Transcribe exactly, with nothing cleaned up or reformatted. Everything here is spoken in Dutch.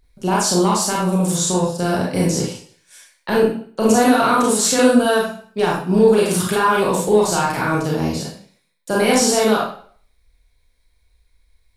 het laatste last hebben van een verstoord uh, inzicht. En dan zijn er een aantal verschillende ja, mogelijke verklaringen of oorzaken aan te wijzen. Ten eerste zijn er